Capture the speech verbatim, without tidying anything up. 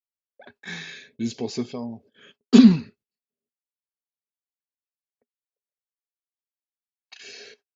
Juste pour se faire. un-